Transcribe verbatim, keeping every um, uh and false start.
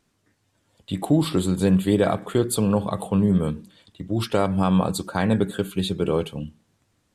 Die Q-Schlüssel sind weder Abkürzungen noch Akronyme, die Buchstaben haben also keine begriffliche Bedeutung.